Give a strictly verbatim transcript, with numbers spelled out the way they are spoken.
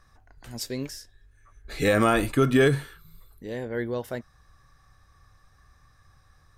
How's things? Yeah, mate. Good, you? Yeah, very well, thank you.